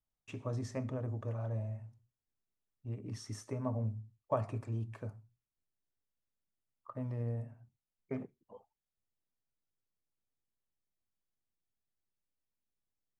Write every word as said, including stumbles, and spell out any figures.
riesci quasi sempre a recuperare il, il sistema con qualche click. Quindi, eh,